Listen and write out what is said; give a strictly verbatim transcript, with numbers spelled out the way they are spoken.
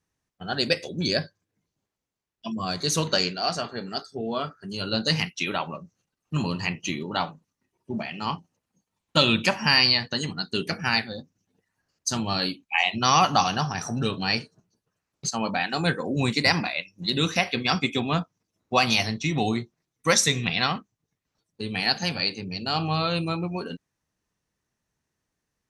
mà nó đi bet ủng gì á, xong rồi cái số tiền đó sau khi mà nó thua á, hình như là lên tới hàng triệu đồng rồi, nó mượn hàng triệu đồng của bạn nó từ cấp hai nha, tới nhưng mà nó từ cấp hai thôi, xong rồi bạn nó đòi nó hoài không được mày, xong rồi bạn nó mới rủ nguyên cái đám bạn với đứa khác trong nhóm chơi chung á qua nhà thằng Chí Bùi pressing mẹ nó, thì mẹ nó thấy vậy thì mẹ nó mới mới mới, mới định